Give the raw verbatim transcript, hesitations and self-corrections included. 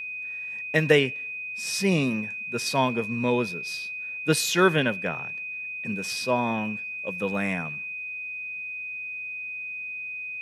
And they sing the song of Moses, the servant of God, and the song of the Lamb.